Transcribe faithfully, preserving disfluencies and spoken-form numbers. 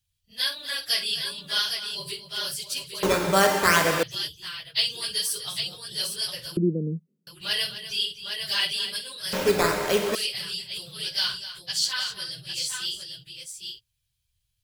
Nangna karigumba COVID positive oiba tarabadi aingondassu amu launagadaw maramdi gari manung ay